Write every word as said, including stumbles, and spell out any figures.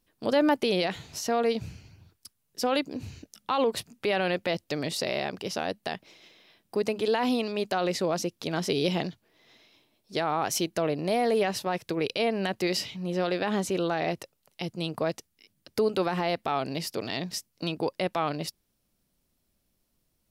Mutta en mä tiedä. Se oli, se oli aluksi pienoinen pettymys se E M-kisa, että kuitenkin lähin mitallisuosikkina siihen. Ja sitten oli neljäs, vaikka tuli ennätys, niin se oli vähän sillä lailla, että, että, niinku, että tuntui vähän epäonnistuneen, niinku epäonnistuneen.